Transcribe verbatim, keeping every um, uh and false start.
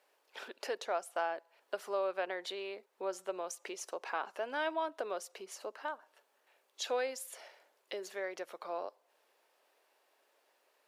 to trust that the flow of energy was the most peaceful path. And I want the most peaceful path. Choice is very difficult.